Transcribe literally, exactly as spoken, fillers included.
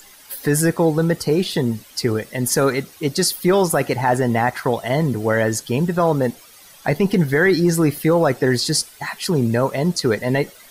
physical limitation to it. And so it, it just feels like it has a natural end, whereas game development, I think, can very easily feel like there's just actually no end to it. And I,